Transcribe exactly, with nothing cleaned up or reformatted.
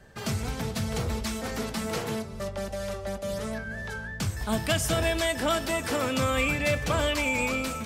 आकाशरे मेघ देख नई रे पानी